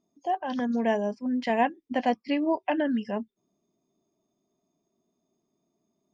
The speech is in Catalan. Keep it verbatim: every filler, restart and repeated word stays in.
Està enamorada d'un gegant de la tribu enemiga.